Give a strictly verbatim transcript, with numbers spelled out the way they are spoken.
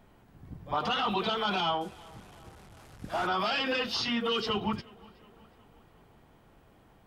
bataka mutanga nawo kana vaine chido chokuti